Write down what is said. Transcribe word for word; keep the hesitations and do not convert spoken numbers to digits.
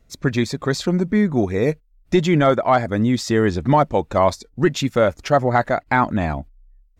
It's producer Chris from The Bugle here. Did you know that I have a new series of my podcast, Richie Firth Travel Hacker, out now?